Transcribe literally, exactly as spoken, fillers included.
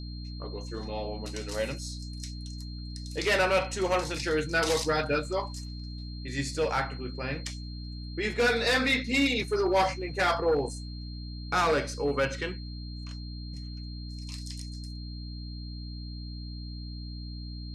I'll go through them all when we're doing the randoms. Again, I'm not two hundred percent sure. Isn't that what Brad does, though? Is he still actively playing? We've got an M V P for the Washington Capitals, Alex Ovechkin.